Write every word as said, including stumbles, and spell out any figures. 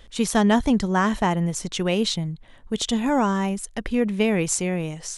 She saw nothing to laugh at in the situation, which to her eyes appeared very serious.